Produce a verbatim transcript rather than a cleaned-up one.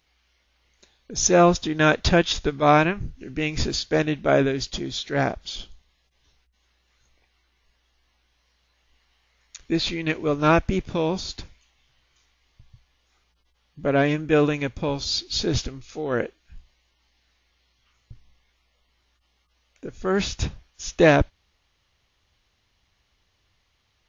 The cells do not touch the bottom. They're being suspended by those two straps. This unit will not be pulsed, but I am building a pulse system for it. The first step